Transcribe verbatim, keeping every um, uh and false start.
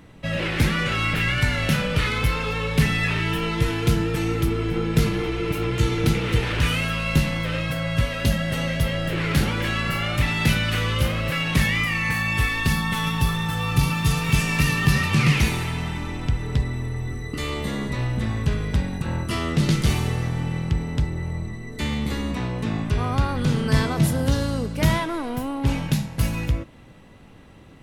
女のつけの